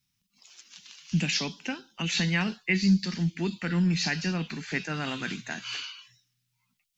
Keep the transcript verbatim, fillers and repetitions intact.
De sobte, el senyal és interromput per un missatge del profeta de la veritat.